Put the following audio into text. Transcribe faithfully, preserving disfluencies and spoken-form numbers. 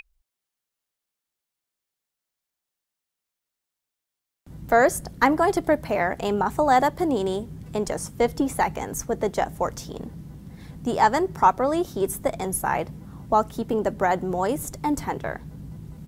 First, I'm going to prepare a muffaletta panini in just fifty seconds with the Jet fourteen. The oven properly heats the inside while keeping the bread moist and tender.